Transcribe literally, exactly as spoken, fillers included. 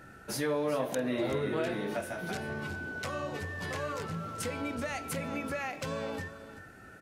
Si on roule, on fait des, ouais. des face à face.